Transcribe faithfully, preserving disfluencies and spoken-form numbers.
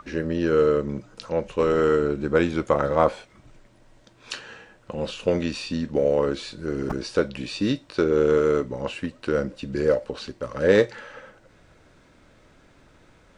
J'ai mis euh, entre euh, des balises de paragraphes en strong ici, bon, euh, stade du site, euh, bon, ensuite un petit B R pour séparer.